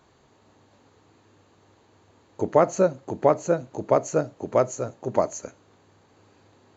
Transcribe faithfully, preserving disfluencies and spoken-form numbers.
купаться купаться купаться купаться купаться